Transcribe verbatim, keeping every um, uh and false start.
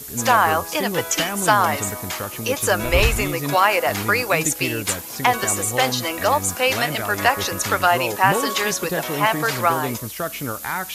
style in a petite size. It's amazingly quiet at freeway speeds, and the suspension engulfs pavement imperfections, providing passengers with a pampered ride.